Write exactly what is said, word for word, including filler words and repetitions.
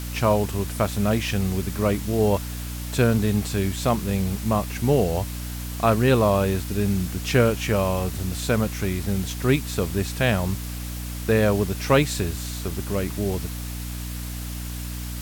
childhood fascination with the Great War turned into something much more, I realised that in the churchyards and the cemeteries and the streets of this town, there were the traces of the Great War.